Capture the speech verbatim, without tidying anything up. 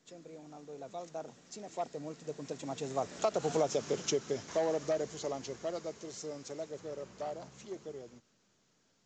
Decembrie un al doilea val, dar ține foarte mult de cum trecem acest val. Toată populația percepe ca o răbdare pusă la încercare, dar trebuie să înțeleagă că răbdarea fiecăruia din